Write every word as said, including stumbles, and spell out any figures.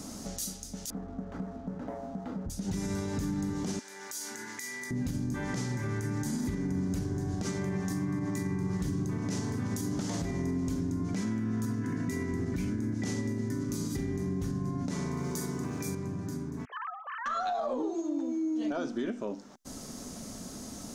That was beautiful.